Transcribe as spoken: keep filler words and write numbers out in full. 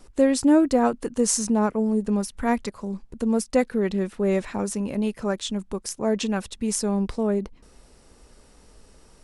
There is no doubt that this is not only the most practical, but the most decorative way of housing any collection of books large enough to be so employed.